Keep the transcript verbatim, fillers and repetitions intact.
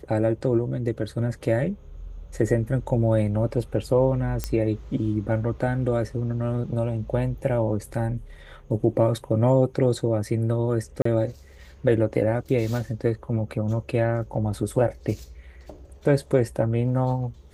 al alto volumen de personas que hay, se centran como en otras personas y, hay- y van rotando, a veces uno no, no lo encuentra o están ocupados con otros o haciendo esto de ba- bailoterapia y demás, entonces como que uno queda como a su suerte. Entonces pues también no.